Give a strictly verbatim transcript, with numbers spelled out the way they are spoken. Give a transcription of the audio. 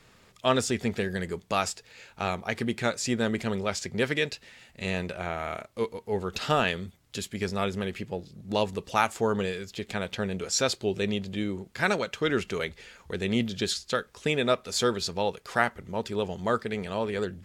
honestly think they're going to go bust. Um, I could be, see them becoming less significant and uh, o- over time, just because not as many people love the platform and it's just kind of turned into a cesspool. They need to do kind of what Twitter's doing, where they need to just start cleaning up the surface of all the crap and multi-level marketing and all the other